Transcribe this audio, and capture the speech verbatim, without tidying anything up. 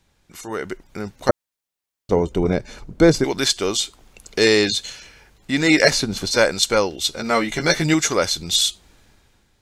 for a bit, as I was doing it. Basically, what this does is you need essence for certain spells, and now you can make a neutral essence